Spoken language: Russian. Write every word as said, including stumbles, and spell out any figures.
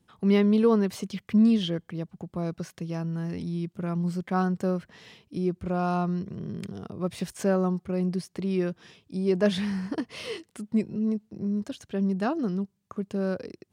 У меня миллионы всяких книжек я покупаю постоянно и про музыкантов, и про м, вообще в целом про индустрию. И даже тут не, не- не то, что прям недавно, ну какой-то